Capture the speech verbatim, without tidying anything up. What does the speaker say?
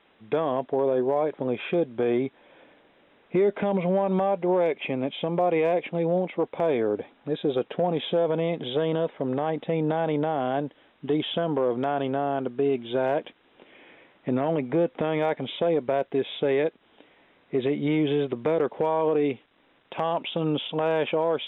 dump where they rightfully should be. Here comes one my direction that somebody actually wants repaired. This is a twenty-seven inch Zenith from nineteen ninety-nine, December of ninety-nine to be exact. And the only good thing I can say about this set is it uses the better quality Thompson slash R